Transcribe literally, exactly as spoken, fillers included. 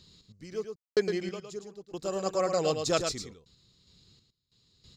বিরক্তির নির্লজ্জের মতো প্রতারণা করাটা লজ্জার ছিল।